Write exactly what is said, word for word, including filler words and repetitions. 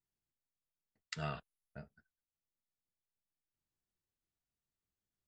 Ah, ja.